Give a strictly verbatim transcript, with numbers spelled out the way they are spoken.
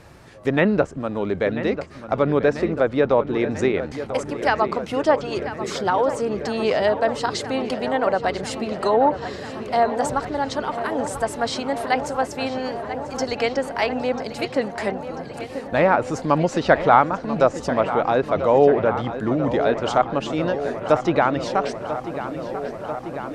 Wir nennen das immer nur lebendig, aber nur deswegen, weil wir dort Leben sehen. Es gibt ja aber Computer, die schlau sind, die äh, beim Schachspielen gewinnen oder bei dem Spiel Go. Ähm, das macht mir dann schon auch Angst, dass Maschinen vielleicht so etwas wie ein intelligentes Eigenleben entwickeln könnten. Naja, es ist, man muss sich ja klar machen, dass zum Beispiel AlphaGo oder Deep Blue, die alte Schachmaschine, dass die gar nicht Schach spielen.